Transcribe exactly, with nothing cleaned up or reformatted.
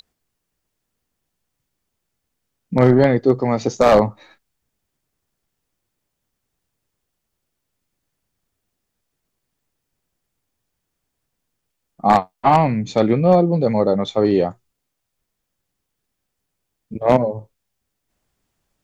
Muy bien, ¿y tú cómo has estado? Ah, ah, salió un nuevo álbum de Mora, no sabía. No,